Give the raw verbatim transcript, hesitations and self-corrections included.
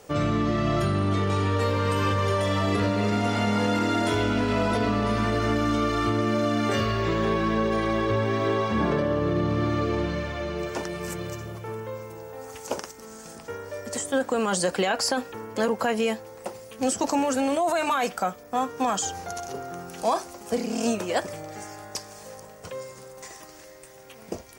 Это что такое, Маш, за клякса на рукаве? Ну сколько можно? Ну новая майка, а, Маш? О, привет.